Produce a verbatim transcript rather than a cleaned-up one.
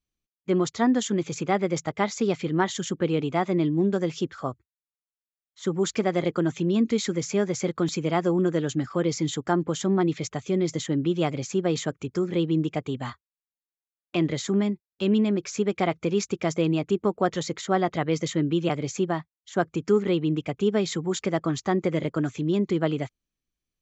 demostrando su necesidad de destacarse y afirmar su superioridad en el mundo del hip hop. Su búsqueda de reconocimiento y su deseo de ser considerado uno de los mejores en su campo son manifestaciones de su envidia agresiva y su actitud reivindicativa. En resumen, Eminem exhibe características de eneatipo cuatro sexual a través de su envidia agresiva, su actitud reivindicativa y su búsqueda constante de reconocimiento y validación.